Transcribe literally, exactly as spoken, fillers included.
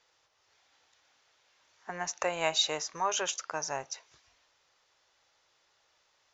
а настоящее сможешь сказать